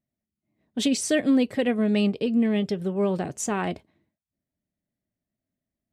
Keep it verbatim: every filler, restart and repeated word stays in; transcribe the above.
Well, she certainly could have remained ignorant of the world outside.